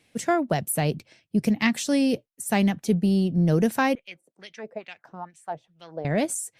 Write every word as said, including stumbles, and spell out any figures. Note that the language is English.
to our website, you can actually sign up to be notified. It's litjoycrate.com slash Valeris.